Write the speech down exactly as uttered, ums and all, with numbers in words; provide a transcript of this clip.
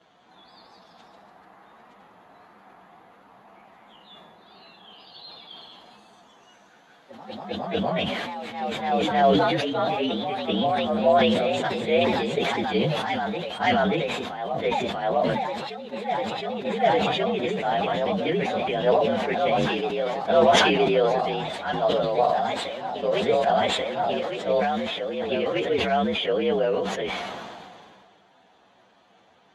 Show you where we'll see.